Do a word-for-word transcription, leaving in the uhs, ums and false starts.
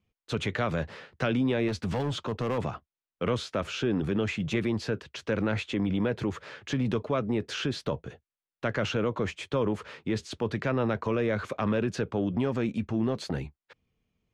Co ciekawe, ta linia jest wąskotorowa. Rozstaw szyn wynosi dziewięćset czternaście milimetrów, czyli dokładnie trzy stopy. Taka szerokość torów jest spotykana na kolejach w Ameryce Południowej i Północnej.